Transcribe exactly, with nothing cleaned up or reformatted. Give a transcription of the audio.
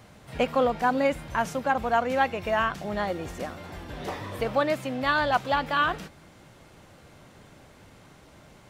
es colocarles azúcar por arriba, que queda una delicia. Se pone sin nada en la placa